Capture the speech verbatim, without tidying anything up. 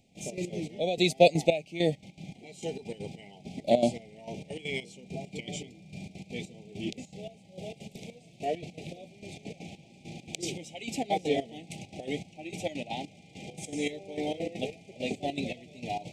What about these buttons back here? That's circuit breaker panel. Oh. Everything has circuit protection in case it overheats. How do you turn off the airplane? Pardon me? How do you turn it on? Turn the airplane on? Like, like running everything out.